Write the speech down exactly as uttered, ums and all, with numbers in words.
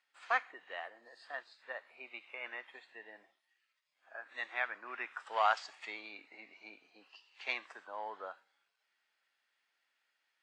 reflected that in the sense that he became interested in uh, in hermeneutic philosophy. He, he he came to know the